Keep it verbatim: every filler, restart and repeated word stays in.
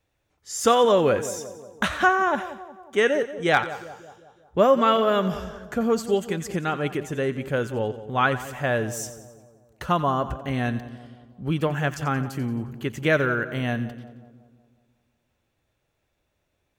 Soloists. Aha! Get it? Yeah. Well, my um, co-host Wolfkins cannot make it today because, well, life has come up and we don't have time to get together, and